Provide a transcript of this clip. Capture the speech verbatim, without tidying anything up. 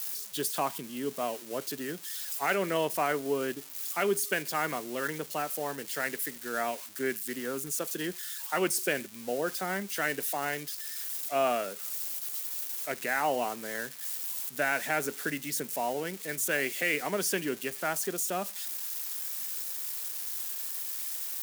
just talking to you about what to do. I don't know if I would, I would spend time on learning the platform and trying to figure out good videos and stuff to do. I would spend more time trying to find uh, a gal on there that has a pretty decent following and say, hey, I'm going to send you a gift basket of stuff.